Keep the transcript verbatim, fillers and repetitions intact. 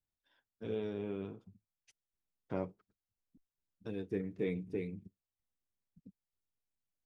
เออครับเออเจ๋งเจ๋งเจ๋ง